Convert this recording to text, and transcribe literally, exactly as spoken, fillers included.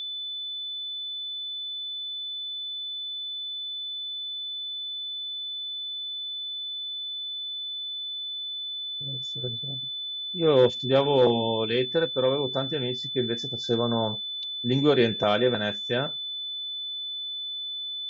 Eh, sì, sì. Io studiavo lettere, però avevo tanti amici che invece facevano lingue orientali a Venezia